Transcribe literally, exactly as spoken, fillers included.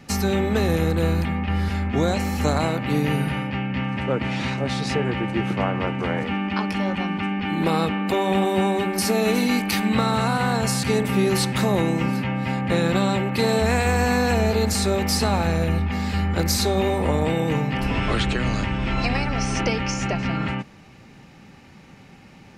Just a minute without you. Look, let's just say that they do fry my brain. I'll kill them. My bones ache, my skin feels cold, and I'm getting so tired and so old. Where's Caroline? You made a mistake, Stefan.